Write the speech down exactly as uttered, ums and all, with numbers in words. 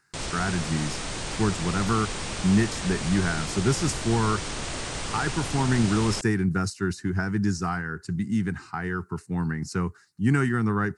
strategies towards whatever niche that you have. So this is for high-performing real estate investors who have a desire to be even higher performing. So you know you're in the right